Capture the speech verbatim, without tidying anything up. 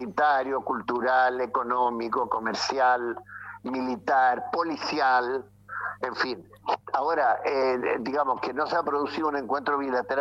sanitario, cultural, económico, comercial, militar, policial, en fin. Ahora, eh, digamos que no se ha producido un encuentro bilateral